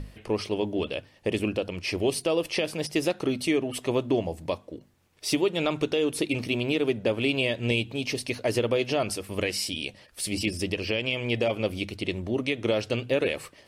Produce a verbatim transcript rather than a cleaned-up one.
прошлого года, результатом чего стало, в частности, закрытие Русского дома в Баку. Сегодня нам пытаются инкриминировать давление на этнических азербайджанцев в России в связи с задержанием недавно в Екатеринбурге граждан эр эф,